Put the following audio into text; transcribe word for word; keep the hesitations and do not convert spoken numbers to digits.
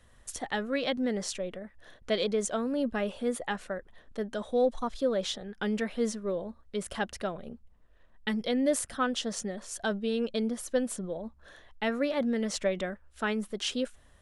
to every administrator that it is only by his effort that the whole population under his rule is kept going. And in this consciousness of being indispensable, every administrator finds the chief